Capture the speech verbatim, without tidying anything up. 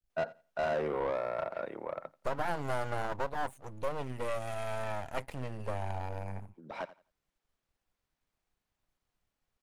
ايوه ايوه. طبعا انا بضعف قدام ال- اكل ال- بحت